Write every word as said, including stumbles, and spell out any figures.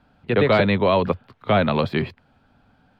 joka tiiäksä, ei niinku auta kainaloissa yhtään.